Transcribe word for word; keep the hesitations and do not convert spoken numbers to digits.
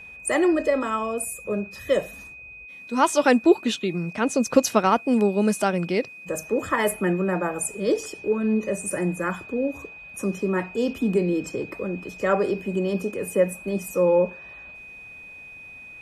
Sendung mit der Maus und Triff. Du hast auch ein Buch geschrieben. Kannst du uns kurz verraten, worum es darin geht? Das Buch heißt Mein wunderbares Ich und es ist ein Sachbuch zum Thema Epigenetik. Und ich glaube, Epigenetik ist jetzt nicht so